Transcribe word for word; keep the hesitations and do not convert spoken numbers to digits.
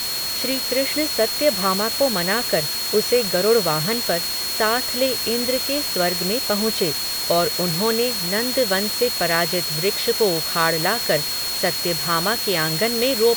श्री कृष्ण सत्यभामा को मनाकर उसे गरुड़ वाहन पर साथ ले इंद्र के स्वर्ग में पहुँचे और उन्होंने नंदवन से पराजित वृक्ष को उखाड़ लाकर सत्यभामा के आंगन में रोप